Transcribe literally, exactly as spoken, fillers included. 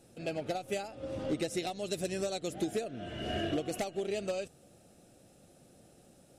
En democracia y que sigamos defendiendo la Constitución. Lo que está ocurriendo es